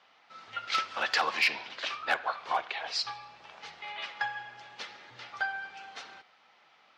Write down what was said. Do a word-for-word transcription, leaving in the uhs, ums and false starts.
on a television network broadcast.